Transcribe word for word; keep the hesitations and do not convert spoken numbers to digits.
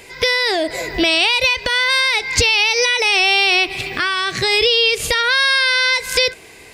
मेरे बच्चे लड़े आखिरी सांस